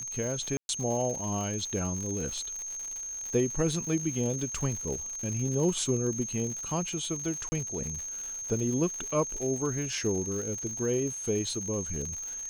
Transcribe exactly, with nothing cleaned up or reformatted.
cast his small eyes down the list. They presently began to twinkle, and he no sooner became conscious of their twinkling than he looked up over his shoulder at the grave face above him,